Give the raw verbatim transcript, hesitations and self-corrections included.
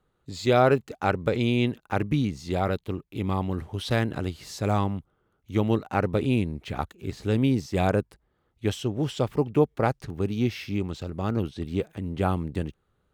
زیارت اربعین عربی زیارة الامام الحسین علیہ السلام یوم الاربعین چھِ اکھ اسلامی زیارت یوسہ وُہ سفرُک دۄہ پرٛٮ۪تھ ؤرۍ شیعہ مسلمانو ذریعہٕ انجام دِنہٕ۔